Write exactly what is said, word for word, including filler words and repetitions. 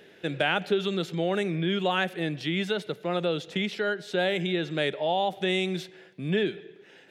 In baptism this morning, new life in Jesus, the front of those t-shirts say he has made all things new.